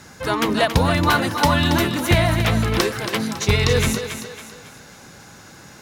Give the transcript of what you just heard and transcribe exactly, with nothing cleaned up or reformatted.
Там для пойманных вольных где выход через